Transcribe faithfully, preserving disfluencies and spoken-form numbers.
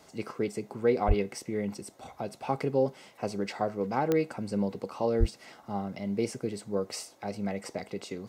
It creates a great audio experience. It's, it's pocketable, has a rechargeable battery, comes in multiple colors, um, and basically just works as you might expect it to.